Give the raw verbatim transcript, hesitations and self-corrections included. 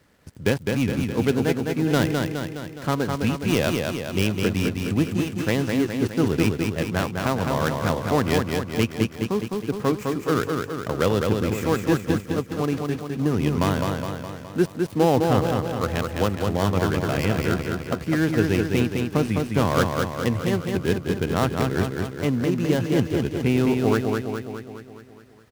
Best viewed over the next few nights. Comet B P F, named for the Dwight Transient Facility at Mount Palomar in California, makes a close approach to Earth, a relatively short distance of twenty million miles. This, this small comet, perhaps one kilometer in diameter, appears as a faint fuzzy star, enhanced a bit with binoculars, and maybe a hint of a tail or